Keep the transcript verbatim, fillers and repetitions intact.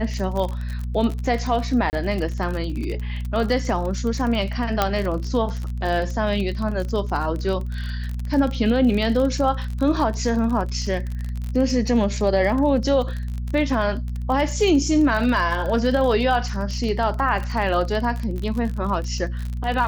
的时候，我在超市买的那个三文鱼，然后在小红书上面看到那种做呃三文鱼汤的做法，我就看到评论里面都说很好吃很好吃，就是这么说的，然后我就非常我还信心满满，我觉得我又要尝试一道大菜了，我觉得它肯定会很好吃，我还把